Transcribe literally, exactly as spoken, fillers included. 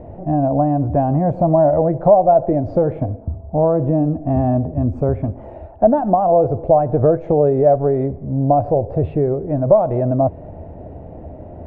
and it lands down here somewhere. We call that the insertion, origin and insertion. And that model is applied to virtually every muscle tissue in the body. And the muscle